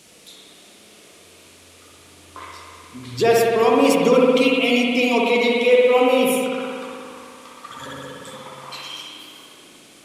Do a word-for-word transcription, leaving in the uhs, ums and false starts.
Just promise, don't kick anything, okay, J K? Promise.